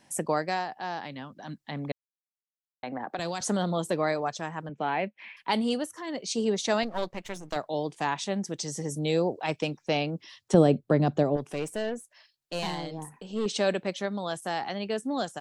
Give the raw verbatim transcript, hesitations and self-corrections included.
Gorga. Uh, I know I'm, I'm saying that, but I watched some of the Melissa Gorga Watch What Happens Live, and he was kind of, she, he was showing old pictures of their old fashions, which is his new, I think, thing to like bring up their old faces. And oh, yeah. he showed a picture of Melissa, and then he goes, Melissa,